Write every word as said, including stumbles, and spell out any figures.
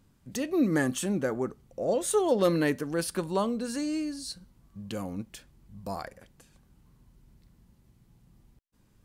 didn't mention that would also eliminate the risk of lung disease? Don't buy it.